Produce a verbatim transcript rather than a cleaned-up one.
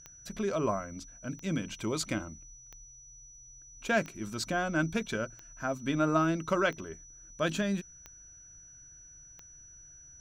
vertically aligns an image to a scan. Check if the scan and picture have been aligned correctly by changing